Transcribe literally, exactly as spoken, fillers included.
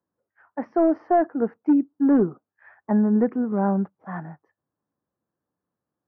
I saw a circle of deep blue and a little round planet.